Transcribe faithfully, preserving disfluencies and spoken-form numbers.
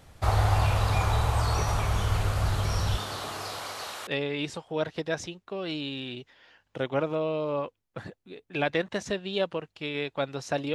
Eh, hizo jugar G T A cinco y recuerdo latente ese día porque cuando salió